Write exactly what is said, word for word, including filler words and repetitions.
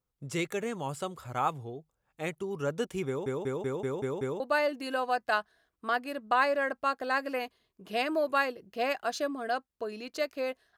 जेकॾहिं मौसमु ख़राबु हो ऐं टूर रदि थी वियो, मोबायल दिलो वता, मागीर बाय रडपाक लागलें, घे मोबायल घे अशें म्हणप पयलींचे खेळ